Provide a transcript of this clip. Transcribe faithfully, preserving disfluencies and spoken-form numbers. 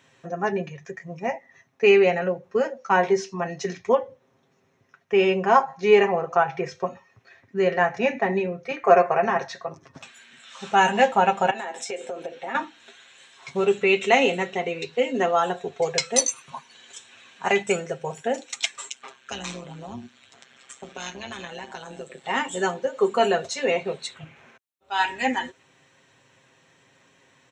அந்த மாதிரி நீங்கள் எடுத்துக்கோங்க. தேவையான அளவு உப்பு, கால் டீஸ்பூன் மஞ்சள் தூள், தேங்காய், ஜீரகம் ஒரு கால் டீஸ்பூன். இது எல்லாத்தையும் தண்ணி ஊற்றி குறை குறைன்னு அரைச்சிக்கணும். பாருங்கள், குறை குறைன்னு அரைச்சி எடுத்து வந்துட்டேன். ஒரு பிளேட்டில் எண்ணெய் தடவிட்டு இந்த வாழைப்பூ போட்டுட்டு அரைத்து விழுத போட்டு கலந்து விடணும். இப்போ பாருங்கள், நான் நல்லா கலந்து விட்டுட்டேன். இதை வந்து குக்கரில் வச்சு வேக வச்சுக்கணும். பாருங்கள், நல்